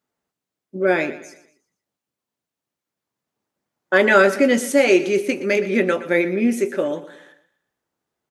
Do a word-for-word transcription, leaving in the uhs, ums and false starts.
Right. I know, I was gonna say, do you think maybe you're not very musical?